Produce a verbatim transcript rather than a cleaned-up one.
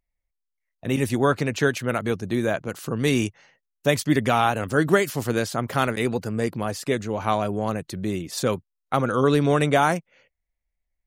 And even if you work in a church, you may not be able to do that. But for me, thanks be to God, and I'm very grateful for this, I'm kind of able to make my schedule how I want it to be. So I'm an early morning guy.